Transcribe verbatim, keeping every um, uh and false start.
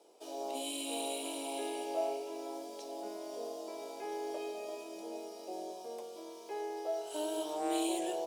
Parmi le